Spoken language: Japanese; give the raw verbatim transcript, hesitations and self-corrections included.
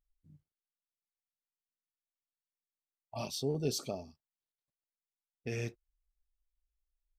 あ、そうですか。えー